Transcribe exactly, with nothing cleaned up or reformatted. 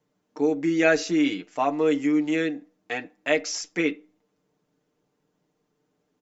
Kobayashi Farmer Union and Acexspade